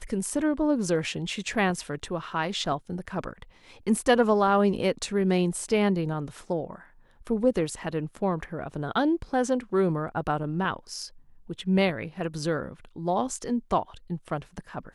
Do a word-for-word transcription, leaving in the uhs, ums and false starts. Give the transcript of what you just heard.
With considerable exertion, she transferred to a high shelf in the cupboard, instead of allowing it to remain standing on the floor, for Withers had informed her of an unpleasant rumor about a mouse, which Mary had observed lost in thought in front of the cupboard.